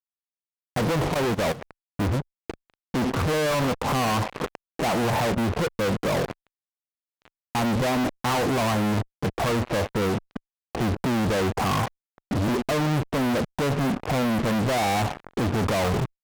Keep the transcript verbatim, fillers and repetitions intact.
identify your goals. Mm-hmm. Be clear on the path that will help you hit those goals. And then outline the processes to do those tasks. The only thing that doesn't change from there is the goal.